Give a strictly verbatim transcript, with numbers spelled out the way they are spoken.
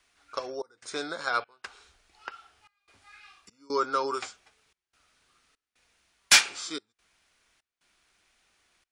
Because what will tend to happen, you will notice shit.